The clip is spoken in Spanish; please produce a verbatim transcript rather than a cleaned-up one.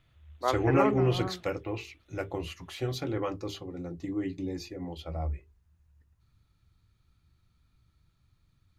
Según algunos expertos, la construcción se levanta sobre la antigua iglesia mozárabe.